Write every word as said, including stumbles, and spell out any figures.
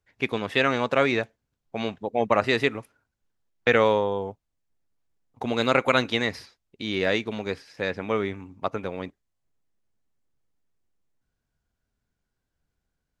que conocieron en otra vida, como, como por así decirlo, pero como que no recuerdan quién es. Y ahí como que se desenvuelve bastante momento.